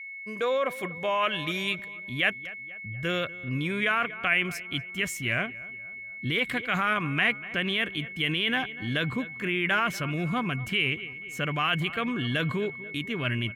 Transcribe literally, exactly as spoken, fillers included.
Indoor football league यत् the New York times इत्यस्य लेखकः मैक् तनियर् इत्यनेन लघुक्रीडासमूहमध्ये सर्वाधिकं लघु इति वर्णितम्।